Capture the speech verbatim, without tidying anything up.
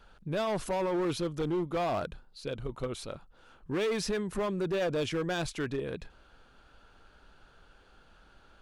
"Now, followers of the new god," said Hokosa, "raise him from the dead as your master did."